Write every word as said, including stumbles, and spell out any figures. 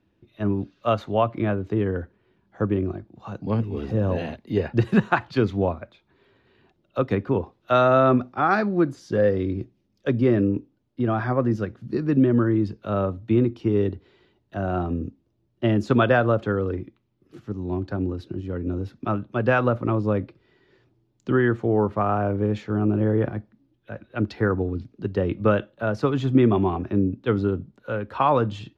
and us walking out of the theater, her being like, what, what the was hell that? Yeah. did I just watch? Okay, cool. Um, I would say, again, you know, I have all these like vivid memories of being a kid. Um, and so my dad left early. For the long-time listeners, you already know this. My, my dad left when I was like three or four or five-ish, around that area. I, I, I'm terrible with the date. But uh, so it was just me and my mom. And there was a, a college